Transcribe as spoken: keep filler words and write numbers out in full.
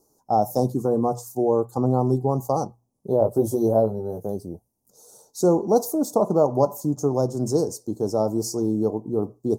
uh, thank you very much for coming on League One Fun. Yeah, I appreciate you having me, man. Thank you. So let's first talk about what Future Legends is, because obviously you'll you'll be